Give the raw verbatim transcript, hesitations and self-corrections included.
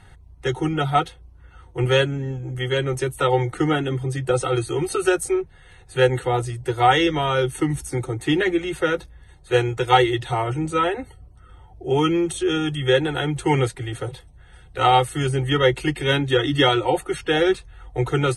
der Kunde hat. Und werden, wir werden uns jetzt darum kümmern, im Prinzip das alles umzusetzen. Es werden quasi drei mal fünfzehn Container geliefert. Es werden drei Etagen sein und äh, die werden in einem Turnus geliefert. Dafür sind wir bei Clickrent ja ideal aufgestellt und können das